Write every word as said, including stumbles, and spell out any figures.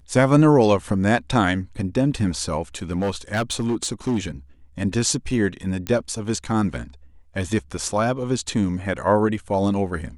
Savonarola from that time condemned himself to the most absolute seclusion, and disappeared in the depths of his convent, as if the slab of his tomb had already fallen over him.